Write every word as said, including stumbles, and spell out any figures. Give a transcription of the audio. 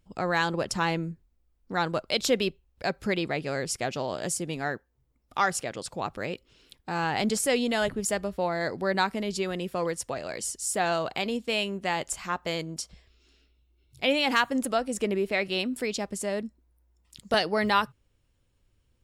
around what time, around what, it should be a pretty regular schedule, assuming our, our schedules cooperate. Uh, and just so you know, like we've said before, we're not going to do any forward spoilers. So anything that's happened, anything that happens in the book is going to be fair game for each episode, but we're not